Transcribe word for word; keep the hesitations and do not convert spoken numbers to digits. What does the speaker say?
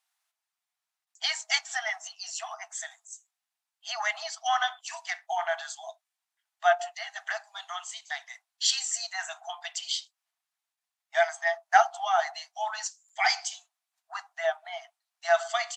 His Excellency is your Excellency. He, when he's honored, you get honored as well. But today, the black women don't see it like that. She sees it as a competition. You understand? That's why they're always fighting with their men. They are fighting